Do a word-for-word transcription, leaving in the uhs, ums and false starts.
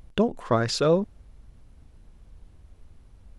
Don't cry so.